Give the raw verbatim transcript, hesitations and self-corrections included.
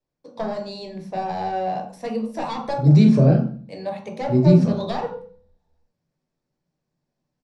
قوانين ف... ف... فأعتقد نضيفة ها؟ إنه احتكاكهم في نضيفة. الغرب